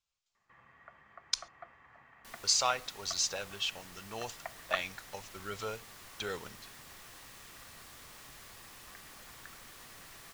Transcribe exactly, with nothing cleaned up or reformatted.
The site was established on the north bank of the river Derwent.